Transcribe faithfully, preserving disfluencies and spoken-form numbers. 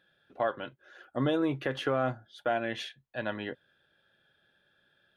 department are mainly Quechua, Spanish, and Amerindian.